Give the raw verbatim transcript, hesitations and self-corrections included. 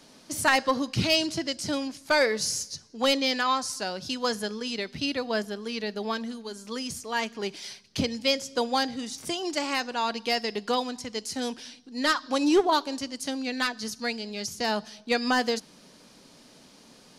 disciple who came to the tomb first went in also. He was a leader. Peter was a leader, the one who was least likely, convinced the one who seemed to have it all together to go into the tomb. Not when you walk into the tomb, you're not just bringing yourself, your mother's